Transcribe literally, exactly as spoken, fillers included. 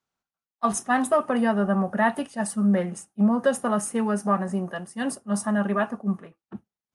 Els plans del període democràtic ja són vells i moltes de les seues bones intencions no s'han arribat a complir.